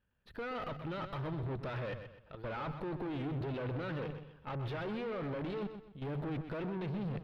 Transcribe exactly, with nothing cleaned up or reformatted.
इसका अपना अहम होता है। अगर आपको कोई युद्ध लड़ना है, आप जाइए और लड़िए, यह कोई कर्म नहीं है।